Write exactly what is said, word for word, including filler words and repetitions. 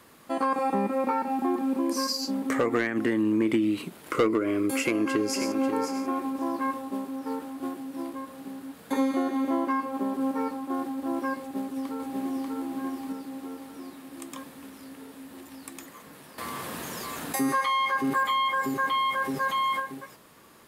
It's programmed in MIDI program changes. changes.